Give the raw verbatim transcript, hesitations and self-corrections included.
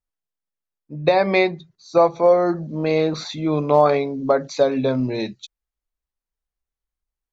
Damage suffered makes you knowing but seldom rich.